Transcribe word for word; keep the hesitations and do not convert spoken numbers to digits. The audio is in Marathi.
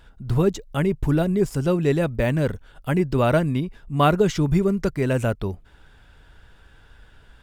ध्वज आणि फुलांनी सजवलेल्या बॅनर आणि द्वारांनी मार्ग शोभीवंत केला जातो.